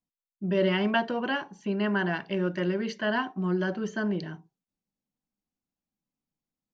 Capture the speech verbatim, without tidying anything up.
Bere hainbat obra zinemara edo telebistara moldatu izan dira.